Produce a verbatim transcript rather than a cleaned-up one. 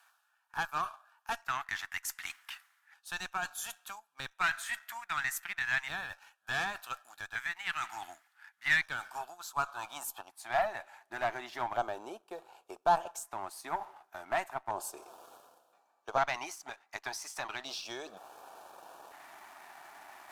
Avant, attends que je t'explique. Ce n'est pas du tout, mais pas du tout dans l'esprit de Daniel d'être ou de devenir un gourou. Bien qu'un gourou soit un guide spirituel de la religion brahmanique et par extension, un maître à penser. Le brahmanisme est un système religieux